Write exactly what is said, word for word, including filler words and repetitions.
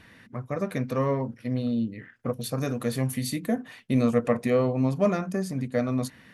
Me acuerdo que entró mi profesor de educación física y nos repartió unos volantes indicándonos